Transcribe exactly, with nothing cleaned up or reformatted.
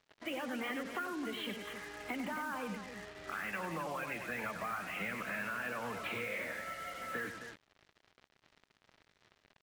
The other man who found the ship and died. I don't know anything about him, and I don't care. There's...